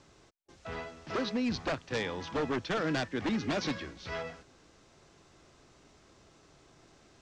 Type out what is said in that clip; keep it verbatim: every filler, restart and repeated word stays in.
Disney's DuckTales will return after these messages.